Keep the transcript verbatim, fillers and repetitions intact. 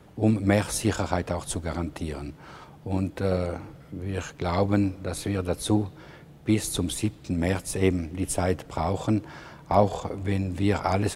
um mehr Sicherheit auch zu garantieren. Und äh, wir glauben, dass wir dazu bis zum siebten März eben die Zeit brauchen, auch wenn wir alles